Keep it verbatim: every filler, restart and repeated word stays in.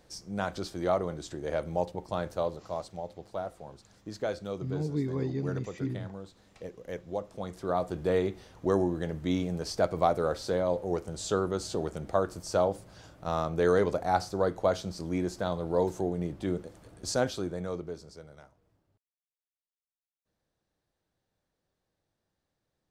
It's not just for the auto industry. They have multiple clienteles across multiple platforms. These guys know the business. They know where to put their cameras, at, at what point throughout the day, where we were going to be in the step of either our sale or within service or within parts itself. Um, they were able to ask the right questions to lead us down the road for what we need to do. Essentially, they know the business in and out.